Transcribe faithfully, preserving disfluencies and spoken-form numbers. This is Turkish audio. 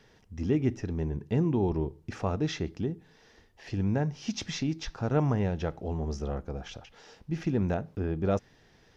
dile getirmenin en doğru ifade şekli filmden hiçbir şeyi çıkaramayacak olmamızdır arkadaşlar. Bir filmden e, biraz